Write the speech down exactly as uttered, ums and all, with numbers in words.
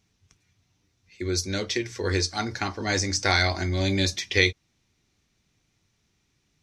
He was noted for his uncompromising style and willingness to take